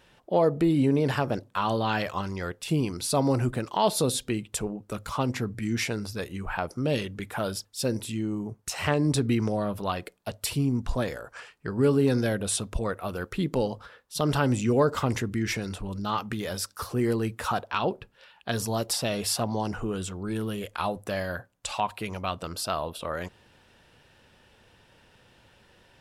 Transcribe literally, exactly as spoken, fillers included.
Or B, you need to have an ally on your team, someone who can also speak to the contributions that you have made, because since you tend to be more of like a team player, you're really in there to support other people, sometimes your contributions will not be as clearly cut out as, let's say, someone who is really out there talking about themselves or